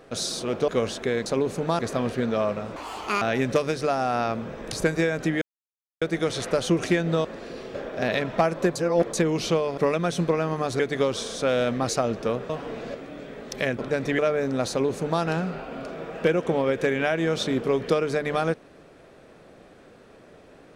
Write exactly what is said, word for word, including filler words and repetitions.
Sobre todo que salud humana que estamos viendo ahora. Ah, y entonces la resistencia de antibióticos está surgiendo eh, en parte por ese uso. El problema es un problema más de antibióticos eh, más alto. El de antibióticos en la salud humana, pero como veterinarios y productores de animales